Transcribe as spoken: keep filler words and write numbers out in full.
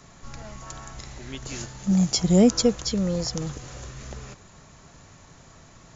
Не теряйте оптимизма.